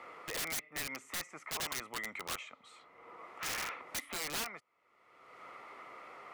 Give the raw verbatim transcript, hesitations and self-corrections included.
Metnlerimiz sessiz kalamayız bugünkü başlığımız. Bir söyler misin?